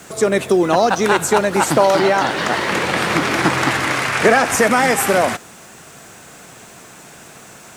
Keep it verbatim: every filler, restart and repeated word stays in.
Nettuno, oggi lezione di storia. Grazie maestro.